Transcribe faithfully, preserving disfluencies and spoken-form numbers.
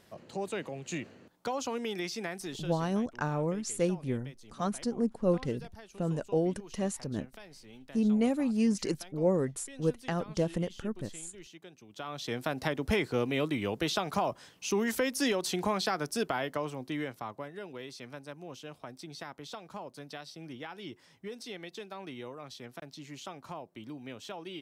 脱罪工具。 While our Savior constantly quoted from the Old Testament, he never used its words without definite purpose. 嫌犯态度配合，没有理由被上铐，属于非自由情况下的自白。高雄地院法官认为，嫌犯在陌生环境下被上铐，增加心理压力。远景也没正当理由让嫌犯继续上铐，笔录没有效力。